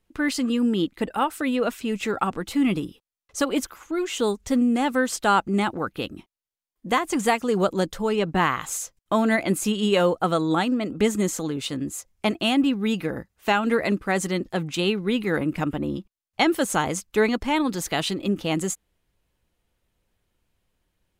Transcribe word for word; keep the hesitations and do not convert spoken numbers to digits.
person you meet could offer you a future opportunity. So it's crucial to never stop networking. That's exactly what LaToya Bass, owner and C E O of Alignment Business Solutions, and Andy Rieger, founder and president of J. Rieger and Company, emphasized during a panel discussion in Kansas.